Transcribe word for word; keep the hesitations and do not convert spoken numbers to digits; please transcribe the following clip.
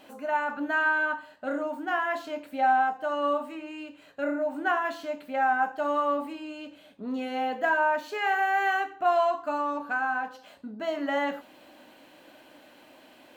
Zgrabna równa się kwiatowi, równa się kwiatowi. Nie da się pokochać byle